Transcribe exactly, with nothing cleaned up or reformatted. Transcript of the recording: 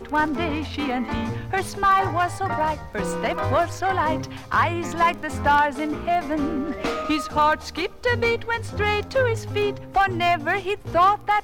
One day she and he, her smile was so bright, her step was so light, eyes like the stars in heaven. His heart skipped a beat, went straight to his feet, for never he thought that